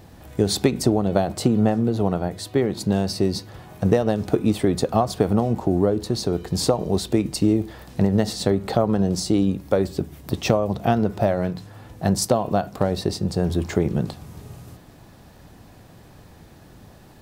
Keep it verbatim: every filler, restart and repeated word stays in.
You'll speak to one of our team members, one of our experienced nurses, and they'll then put you through to us. We have an on-call rota, so a consultant will speak to you and if necessary come in and see both the, the child and the parent and start that process in terms of treatment.